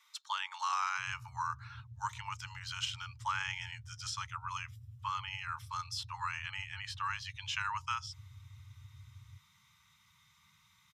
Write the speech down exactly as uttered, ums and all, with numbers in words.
playing live or working with a musician and playing, and just like a really funny or fun story. Any any stories you can share with us?